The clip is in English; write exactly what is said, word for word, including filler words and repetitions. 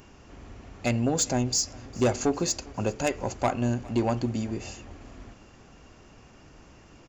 and most times they are focused on the type of partner they want to be with.